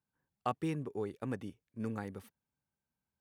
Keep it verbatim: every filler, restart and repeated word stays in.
ꯑꯄꯦꯟꯕ ꯑꯣꯏ ꯑꯃꯗꯤ ꯅꯨꯡꯉꯥꯏꯕ